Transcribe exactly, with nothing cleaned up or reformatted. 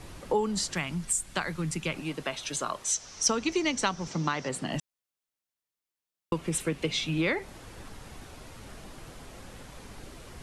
own strengths that are going to get you the best results. So I'll give you an example from my business. Focus for this year.